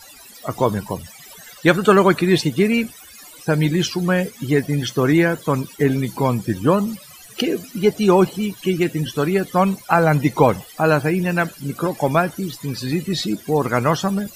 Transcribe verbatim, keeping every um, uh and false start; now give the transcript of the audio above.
Ακόμη, ακόμη. Γι' αυτό το λόγο, κυρίες και κύριοι, θα μιλήσουμε για την ιστορία των ελληνικών τυριών και γιατί όχι και για την ιστορία των αλλαντικών. Αλλά θα είναι ένα μικρό κομμάτι στην συζήτηση που οργανώσαμε